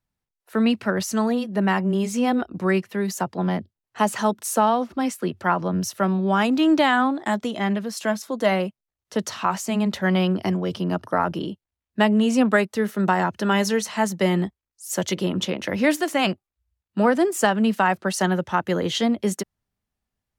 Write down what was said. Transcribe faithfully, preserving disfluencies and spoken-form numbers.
For me personally, the Magnesium Breakthrough Supplement has helped solve my sleep problems from winding down at the end of a stressful day to tossing and turning and waking up groggy. Magnesium Breakthrough from Bioptimizers has been such a game changer. Here's the thing. More than seventy-five percent of the population is